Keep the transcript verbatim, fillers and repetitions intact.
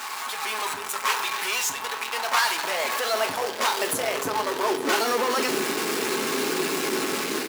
Feeling like whole pop and tags. I'm on the road, not on the road like a